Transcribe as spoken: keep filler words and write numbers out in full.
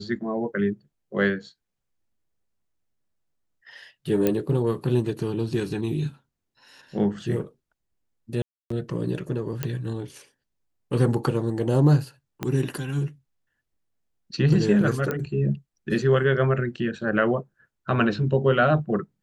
así con agua caliente. Pues, Yo me baño con agua caliente todos los días de mi vida. uff, sí. Yo ya no me puedo bañar con agua fría, no es. O sea, en Bucaramanga nada más, por el calor. Sí, sí, Pero sí, el el resto, Barranquilla. Es igual que acá en Barranquilla, o sea, el agua amanece un poco helada